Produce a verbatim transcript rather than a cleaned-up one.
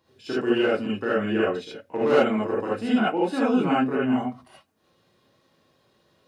що пояснюють певне явище, обернено пропорційна по всіх знань про нього.